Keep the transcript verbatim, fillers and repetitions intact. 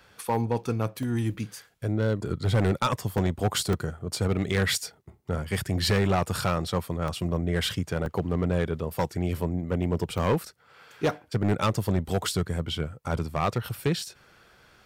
van wat de natuur je biedt. En uh, er zijn nu een aantal van die brokstukken. Want ze hebben hem eerst nou, richting zee laten gaan. Zo van, nou, als we hem dan neerschieten en hij komt naar beneden, dan valt hij in ieder geval bij niemand op zijn hoofd. Ja. Ze hebben nu een aantal van die brokstukken hebben ze uit het water gevist.